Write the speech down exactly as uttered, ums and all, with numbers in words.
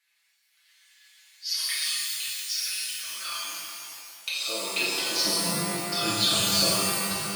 cent quatre-vingt-quatre, trois cent cinquante, treize sur le sol.